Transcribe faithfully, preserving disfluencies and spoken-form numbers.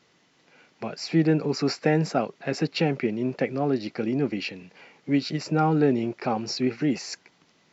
but Sweden also stands out as a champion in technological innovation which it now learning comes with risks